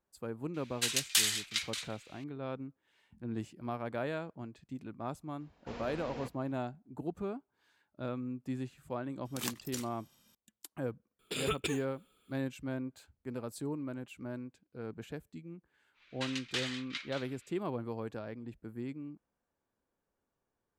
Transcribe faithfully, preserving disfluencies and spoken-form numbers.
zwei wunderbare Gäste hier zum Podcast eingeladen, nämlich Mara Geier und Dietl Maßmann, äh, beide auch aus meiner Gruppe, ähm, die sich vor allen Dingen auch mit dem Thema äh, Wertpapiermanagement, Generationenmanagement äh, beschäftigen. Und ähm, ja, welches Thema wollen wir heute eigentlich bewegen?